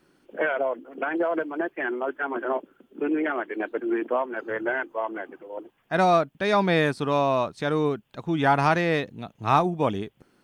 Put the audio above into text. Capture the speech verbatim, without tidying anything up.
အဲ့တော့လမ်းကြောင်းနဲ့မနေ့ကနောက်ကျမှကျွန်တော်ဆွေးနွေးရမှာတင်တယ်ဘယ်သူတွေသွားမလဲဘယ်လမ်းသွားမလဲဒီလိုပေါ့လေအဲ့တော့တက်ရောက်မယ်ဆိုတော့ဆရာတို့အခုယာထားတဲ့ငါးဦးပေါ့လေ